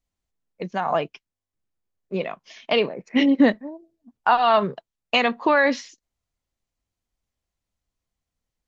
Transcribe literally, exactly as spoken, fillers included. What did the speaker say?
It's not like, you know. Anyways. Um, and of course,